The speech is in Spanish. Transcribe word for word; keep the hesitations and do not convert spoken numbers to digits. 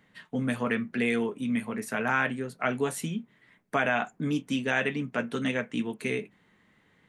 un mejor empleo y mejores salarios, algo así, para mitigar el impacto negativo que